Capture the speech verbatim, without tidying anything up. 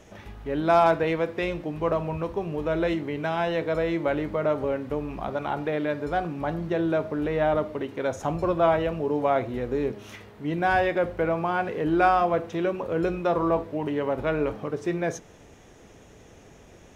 எல்லா தெய்வத்தையும் கும்பிட முன்னுக்கும் முதலை விநாயகரை வழிபட வேண்டும். அதன் அன்றையிலிருந்து தான் மஞ்சள்ல பிள்ளையார பிடிக்கிற சம்பிரதாயம் உருவாகியது. விநாயக பெருமான் எல்லாவற்றிலும் எழுந்தருளக்கூடியவர்கள். ஒரு சின்ன